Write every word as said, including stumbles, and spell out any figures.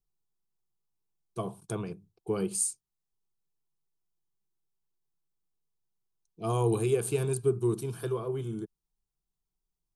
طب تمام كويس. اه، وهي فيها نسبة بروتين حلوة قوي.